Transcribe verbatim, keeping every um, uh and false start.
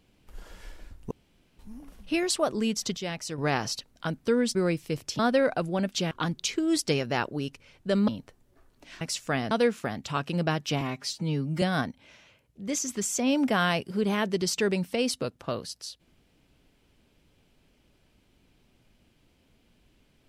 Here's what leads to Jack's arrest. On Thursday, February fifteenth, mother of one of Jack, on Tuesday of that week, the ninth, Jack's friend, other friend, talking about Jack's new gun. This is the same guy who'd had the disturbing Facebook posts.